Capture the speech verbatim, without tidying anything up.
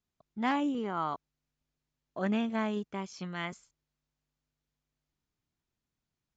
ないよ。お願いいたします。